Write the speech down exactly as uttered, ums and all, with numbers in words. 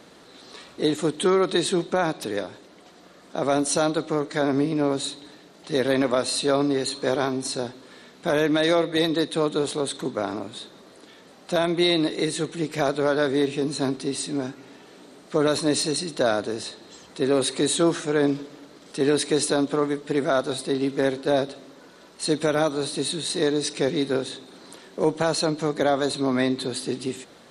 el futuro de su patria, avanzando por caminos de renovación y esperanza para el mayor bien de todos los cubanos. También he suplicado a la Virgen Santísima por las necesidades de los que sufren, de los que están privados de libertad, separados de sus seres queridos o pasan por graves momentos de dificultad.